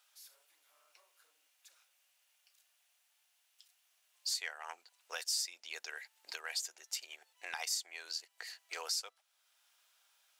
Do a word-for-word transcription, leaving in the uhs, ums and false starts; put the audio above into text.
See around. Let's see the other, the rest of the team. Nice music. Yo, what's up?